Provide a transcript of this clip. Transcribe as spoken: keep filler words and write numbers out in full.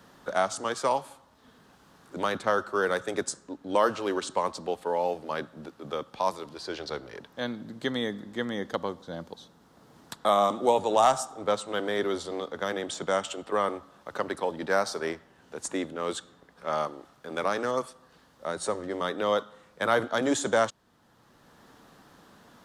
to ask myself my entire career, and I think it's largely responsible for all of my the positive decisions I've made. And give me a, give me a couple of examples. Um, well, the last investment I made was in a guy named Sebastian Thrun, a company called Udacity that Steve knows um, and that I know of. Uh, some of you might know it. And I, I knew Sebastian